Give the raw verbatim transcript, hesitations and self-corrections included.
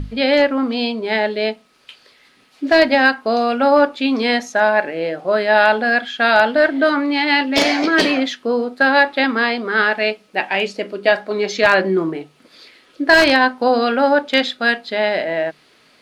Ruminele, da de acolo cine sare, hoia lăr șalăr, domnele, mărișcuța ce mai mare. Da, aici se putea spune și alt nume. Da de acolo ce-și face,